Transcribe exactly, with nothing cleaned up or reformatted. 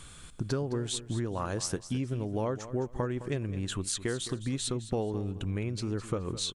The Delawares realized that even a large war party of enemies would scarcely be so bold in the domains of their foes.